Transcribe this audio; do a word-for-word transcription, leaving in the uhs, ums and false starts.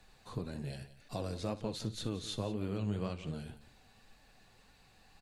chorenie. Ale zápal srdcového svalu je veľmi vážne.